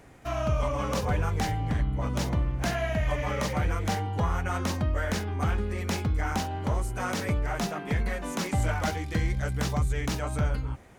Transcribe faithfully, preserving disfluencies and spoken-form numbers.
Como lo bailan en Ecuador, como lo bailan en Guadalupe, Martinica, Costa Rica, también en Suiza. Cali D es bien fácil de hacer.